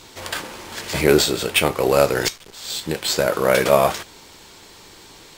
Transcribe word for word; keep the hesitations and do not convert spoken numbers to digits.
Here, this is a chunk of leather. It snips that right off.